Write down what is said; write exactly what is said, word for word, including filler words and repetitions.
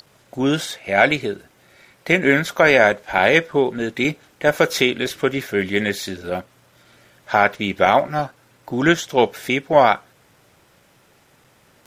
Guds herlighed, den ønsker jeg at pege på med det, der fortælles på de følgende sider. Hartvig Wagner, Gullestrup, februar